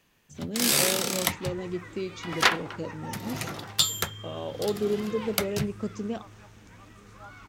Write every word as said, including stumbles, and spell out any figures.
Sanırım o yolcularına gittiği için de bırakamıyormuş. O durumda da böyle nikotini